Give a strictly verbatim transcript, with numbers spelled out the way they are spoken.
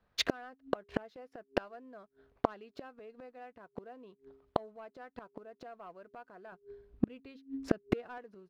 काळात अठराशे सत्तावन्न पालीच्या वेगवेगळ्या ठाकुरांनी अव्वाच्या ठाकुराच्या वावरपाखाला ब्रिटिश सत्तेआड झूज